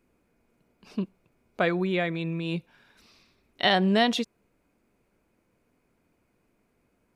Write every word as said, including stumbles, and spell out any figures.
By we, I mean me. And then she